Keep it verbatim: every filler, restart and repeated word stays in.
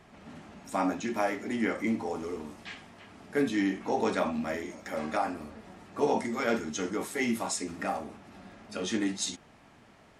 泛民主派嗰啲藥已經過咗咯，跟住嗰個就唔係強姦喎，嗰、嗰個結果有條罪叫非法性交，就算你自